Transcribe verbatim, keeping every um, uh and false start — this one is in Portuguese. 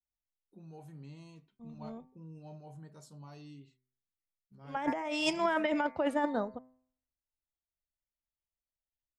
com movimento, com uma, Uhum. com uma movimentação mais, mais Mas daí não é a mesma coisa, não.